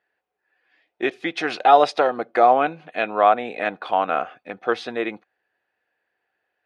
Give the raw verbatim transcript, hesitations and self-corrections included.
It features Alistair McGowan and Ronnie Ancona impersonating